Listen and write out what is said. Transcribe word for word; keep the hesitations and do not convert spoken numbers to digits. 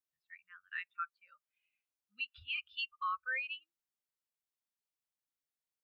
right now that I've talked to. We can't keep operating